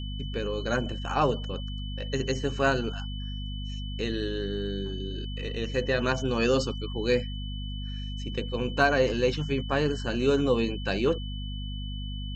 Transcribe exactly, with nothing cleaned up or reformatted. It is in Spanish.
Sí, pero Grand Theft Auto. E- e- ese fue al- el, el G T A más novedoso que jugué. Si te contara, el Age of Empires salió en noventa y ocho.